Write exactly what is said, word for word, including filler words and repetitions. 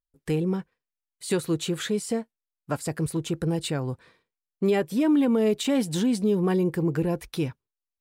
Тельма. Все случившееся, во всяком случае поначалу, неотъемлемая часть жизни в маленьком городке.